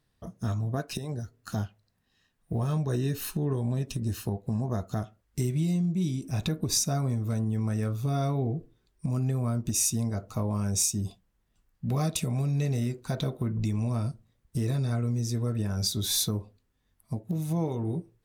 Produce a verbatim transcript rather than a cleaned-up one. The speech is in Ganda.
amubake nga K. Wambwa yeefuula omwetegefu okumubaka. Ebyembi ate ku ssaawa envannyuma yavaawo munne Wampisi ng'akka wansi. Bw'atyo munne ne yekkata ku ddimwa era n'alumizibwa bya nsusso. Okuva olwo